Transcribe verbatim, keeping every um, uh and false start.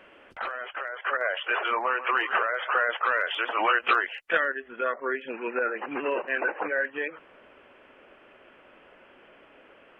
Crash, crash, crash. This is Alert three. Crash, crash, crash. This is Alert three. Tower, this is Operations with Alex Mulo and the C R J.